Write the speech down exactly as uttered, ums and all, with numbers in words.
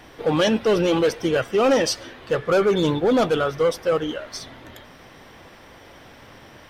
documentos ni investigaciones que prueben ninguna de las dos teorías.